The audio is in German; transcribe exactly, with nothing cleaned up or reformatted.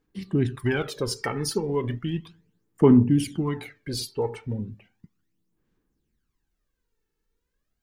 Sie durchquert das ganze Ruhrgebiet von Duisburg bis Dortmund.